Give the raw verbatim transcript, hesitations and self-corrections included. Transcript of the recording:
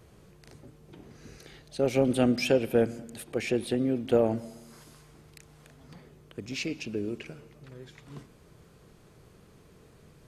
Zarządzam przerwę w posiedzeniu do, do dzisiaj czy do jutra?